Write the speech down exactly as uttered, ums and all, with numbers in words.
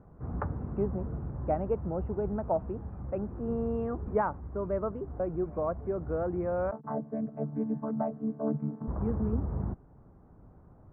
Excuse me, can I get more sugar in my coffee? Thank you. Yeah, so where were we? Uh, you got your girl here. I sent a beautiful bike. Excuse me.